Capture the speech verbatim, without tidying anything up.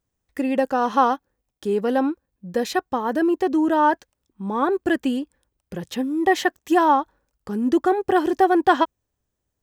क्रीडकाः केवलं दश पादमितदूरात् मां प्रति प्रचण्डशक्त्या कन्दुकं प्रहृतवन्तः।